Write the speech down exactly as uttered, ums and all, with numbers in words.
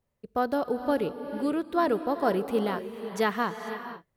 ପଦ ଉପରେ ଗୁରୁତ୍ୱାରୋପ କରିଥିଲା, ଯାହା